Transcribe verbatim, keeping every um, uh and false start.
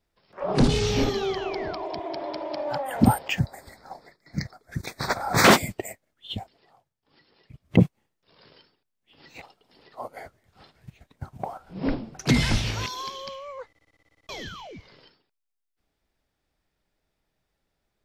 La mia faccia vede no, vedetela perché la vede, mi chiama quindi io lo vedo perché di ancora.